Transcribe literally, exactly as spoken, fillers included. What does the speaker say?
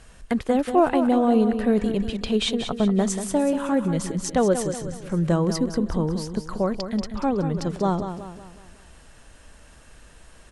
And therefore I know I incur the imputation of unnecessary hardness and stoicism from those who compose the court and parliament of love.